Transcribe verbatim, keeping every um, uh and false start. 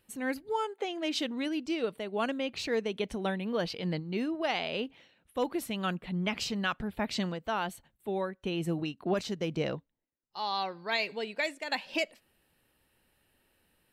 Listeners, one thing they should really do if they want to make sure they get to learn English in the new way, focusing on connection, not perfection with us, four days a week. What should they do? All right. Well, you guys got to hit